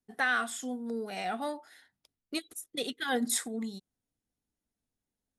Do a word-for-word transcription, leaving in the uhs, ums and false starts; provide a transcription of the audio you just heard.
大数目诶，然后你你一个人处理。